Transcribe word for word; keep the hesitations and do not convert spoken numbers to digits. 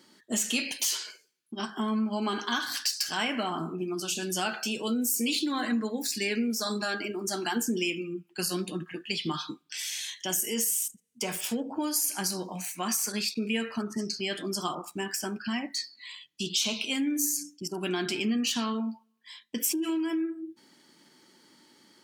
Es gibt ähm, Roman acht Treiber, wie man so schön sagt, die uns nicht nur im Berufsleben, sondern in unserem ganzen Leben gesund und glücklich machen. Das ist der Fokus, also auf was richten wir konzentriert unsere Aufmerksamkeit, die Check-ins, die sogenannte Innenschau, Beziehungen,